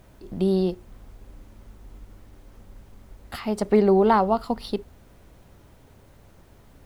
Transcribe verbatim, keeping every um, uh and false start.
ดีใครจะไปรู้ล่ะว่าเขาคิด